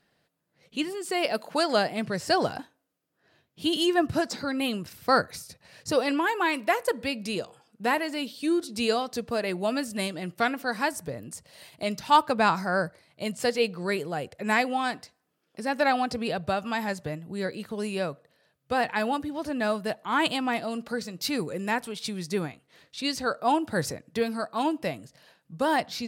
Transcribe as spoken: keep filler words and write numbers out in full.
He doesn't say Aquila and Priscilla. He even puts her name first. So in my mind, that's a big deal. That is a huge deal to put a woman's name in front of her husband's and talk about her in such a great light. And I want, it's not that I want to be above my husband. We are equally yoked. But I want people to know that I am my own person too. And that's what she was doing. She is her own person, doing her own things. But she's